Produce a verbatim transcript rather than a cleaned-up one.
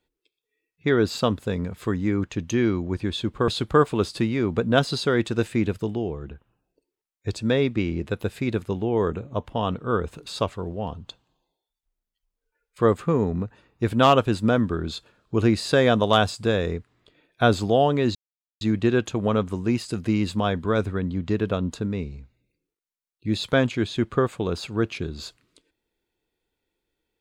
Here is something for you to do with your super superfluous to you, but necessary to the feet of the Lord. It may be that the feet of the Lord upon earth suffer want. For of whom, if not of his members, will he say on the last day, As long as you did it to one of the least of these my brethren, you did it unto me. You spent your superfluous riches.